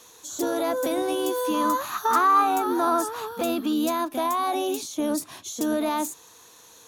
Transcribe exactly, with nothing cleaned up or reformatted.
Should I believe you? I am lost, baby, I've got issues. Should I